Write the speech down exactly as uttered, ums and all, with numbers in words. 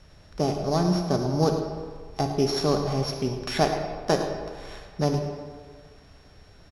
that once the mood episode has been tracked, many